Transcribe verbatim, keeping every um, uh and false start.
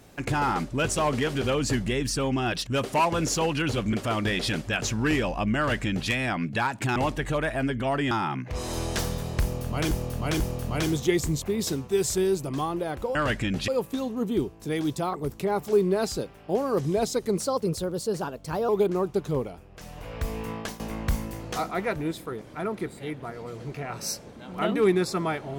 Let's all give to those who gave so much. The Fallen Soldiers of Foundation. That's real american jam dot com. North Dakota and the Guardian. My name, my name, my name is Jason Spees, and this is the Mondak American Oil Field Review. Today we talk with Kathleen Nessett, owner of Nessett Consulting Services out of Tioga, North Dakota. I, I got news for you. I don't get paid by oil and gas. No. I'm doing this on my own.